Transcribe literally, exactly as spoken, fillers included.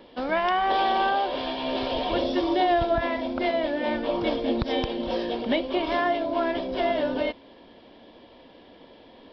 Around with the new attitude, everything can change. Make it how you want it to.